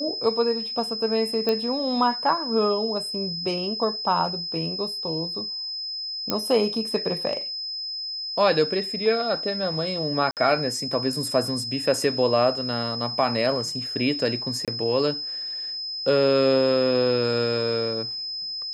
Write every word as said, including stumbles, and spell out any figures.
eu poderia te passar também a receita de um macarrão, assim, bem encorpado, bem gostoso. Não sei, o que que você prefere? Olha, eu preferia até minha mãe uma carne, assim, talvez uns fazer uns bife acebolado na, na panela, assim, frito ali com cebola. Ahn,